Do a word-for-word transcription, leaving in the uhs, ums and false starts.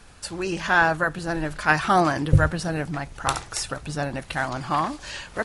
So we have Representative Kai Holland, Representative Mike Prox, Representative Carolyn Hall,